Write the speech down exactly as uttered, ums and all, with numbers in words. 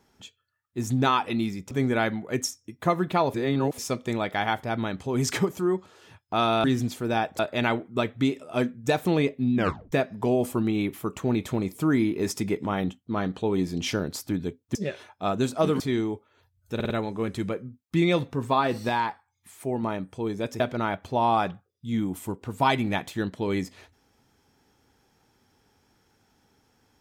is not an easy thing that I'm, it's covered California, you know, something like I have to have my employees go through, uh, reasons for that. Uh, and I like be uh, definitely no step goal for me for twenty twenty-three is to get my, my employees insurance through the, through, yeah. uh, there's other two that, that I won't go into, but being able to provide that for my employees, that's a step, and I applaud you for providing that to your employees.